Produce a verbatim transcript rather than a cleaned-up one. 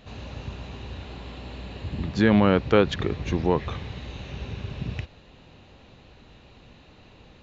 Где моя тачка, чувак?